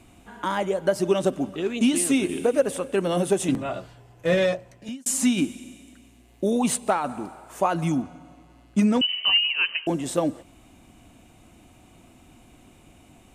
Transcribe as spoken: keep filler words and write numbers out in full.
área da segurança pública. Eu entendo, e se, deve só terminar o raciocínio. Claro. É, e se o Estado faliu e não tem condição